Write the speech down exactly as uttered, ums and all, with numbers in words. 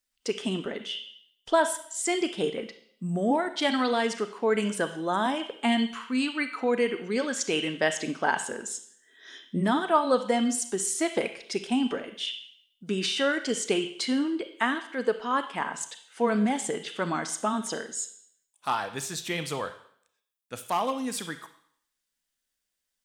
to Cambridge, plus syndicated more generalized recordings of live and pre-recorded real estate investing classes, not all of them specific to Cambridge. Be sure to stay tuned after the podcast for a message from our sponsors. Hi, this is James Orr. The following is a rec-